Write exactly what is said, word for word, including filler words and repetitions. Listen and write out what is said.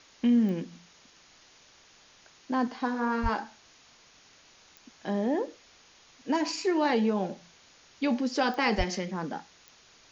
嗯，那它，嗯，那室外用又不需要带在身上的，